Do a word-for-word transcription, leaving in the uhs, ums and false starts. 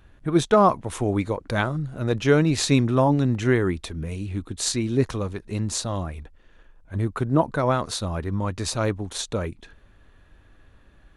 It was dark before we got down, and the journey seemed long and dreary to me, who could see little of it inside, and who could not go outside in my disabled state.